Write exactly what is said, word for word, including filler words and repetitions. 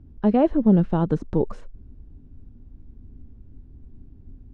I gave her one of Father's books.